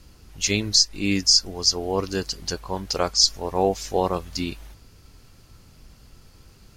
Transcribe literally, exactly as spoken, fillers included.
James Eads was awarded the contracts for all four of the